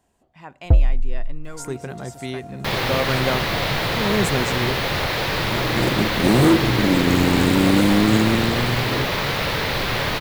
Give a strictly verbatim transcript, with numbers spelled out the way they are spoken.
have any idea and no sleeping at my feet and bubbling down. Oh, it is nice of you.